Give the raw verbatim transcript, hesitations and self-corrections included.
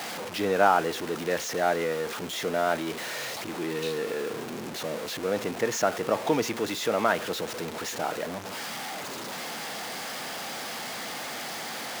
generale sulle diverse aree funzionali, eh, sono sicuramente interessante, però come si posiziona Microsoft in quest'area, no?